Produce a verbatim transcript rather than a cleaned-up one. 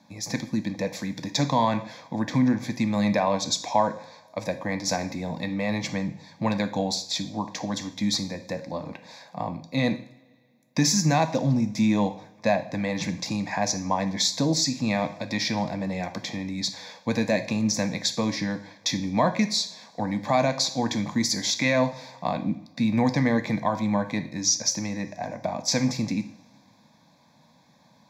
He has typically been debt-free, but they took on over two hundred fifty million dollars as part of that grand design deal, and management, one of their goals is to work towards reducing that debt load. Um, and this is not the only deal that the management team has in mind. They're still seeking out additional M and A opportunities, whether that gains them exposure to new markets or new products or to increase their scale. Uh, the North American R V market is estimated at about seventeen to eighteen